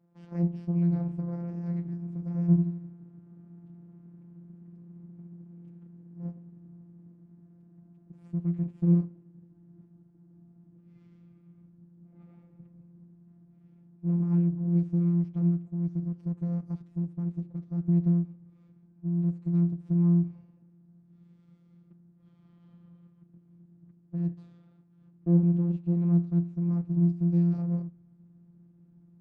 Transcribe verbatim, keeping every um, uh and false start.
Normale Größe, Standardgröße so ca. achtundzwanzig Quadratmeter. Das gesamte Zimmer. Bett, oben durchgehende Matratze mag ich nicht so sehr, aber